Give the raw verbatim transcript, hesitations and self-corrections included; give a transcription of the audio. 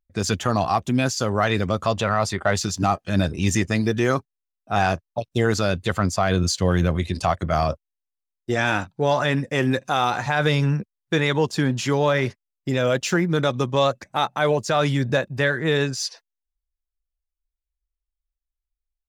this eternal optimist. So writing a book called Generosity Crisis has not been an easy thing to do. Uh, there's a different side of the story that we can talk about. Yeah. Well, and, and, uh, having been able to enjoy, you know, a treatment of the book, I, I will tell you that there is